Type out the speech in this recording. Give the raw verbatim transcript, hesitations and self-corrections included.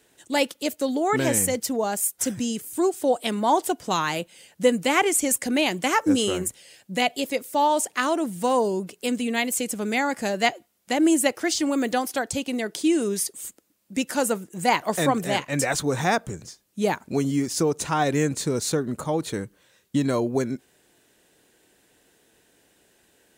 Like, if the Lord Man. has said to us to be fruitful and multiply, then that is his command. That That's means right. that if it falls out of vogue in the United States of America, that, that means that Christian women don't start taking their cues f- because of that or from and, that. And, and that's what happens. Yeah. When you're so tied into a certain culture, you know, when